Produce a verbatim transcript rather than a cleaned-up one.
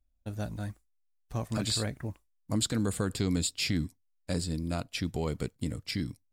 of that name, apart from the correct one. I'm just going to refer to him as Chew, as in not Chew Boy, but, you know, Chew.